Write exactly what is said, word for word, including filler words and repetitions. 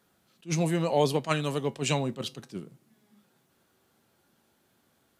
Tu już mówimy o złapaniu nowego poziomu i perspektywy.